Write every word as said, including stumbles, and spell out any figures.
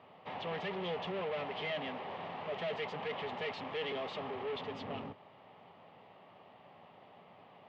So we're taking a little tour around the canyon. I'll try to take some pictures and take some video of some of the worst hit spots.